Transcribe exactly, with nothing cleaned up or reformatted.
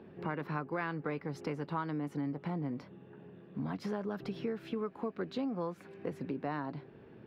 Part of how Groundbreaker stays autonomous and independent. Much as I'd love to hear fewer corporate jingles, this would be bad.